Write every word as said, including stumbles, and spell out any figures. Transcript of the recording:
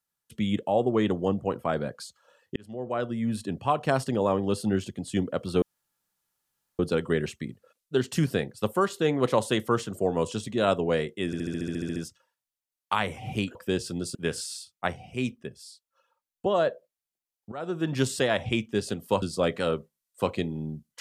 speed all the way to one point five x. It is more widely used in podcasting, allowing listeners to consume episodes at a greater speed. There's two things. The first thing, which I'll say first and foremost, just to get out of the way, is, is I hate this and this, this. I hate this. But rather than just say I hate this and fuck is like a fucking